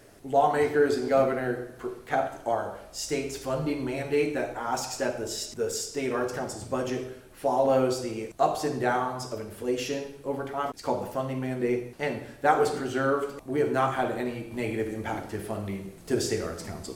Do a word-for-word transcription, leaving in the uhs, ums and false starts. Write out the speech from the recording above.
lawmakers and governor kept our state's funding mandate that asks that the, the State Arts Council's budget follows the ups and downs of inflation over time. It's called the funding mandate, and that was preserved. We have not had any negative impact to funding to the State Arts Council.